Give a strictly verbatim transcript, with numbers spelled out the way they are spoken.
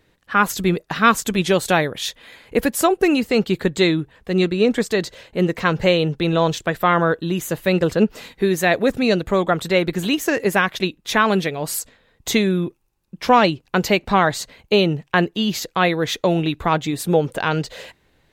has to be has to be just Irish. If it's something you think you could do, then you'll be interested in the campaign being launched by farmer Lisa Fingleton, who's uh, with me on the programme today, because Lisa is actually challenging us to try and take part in an Eat Irish Only Produce Month. And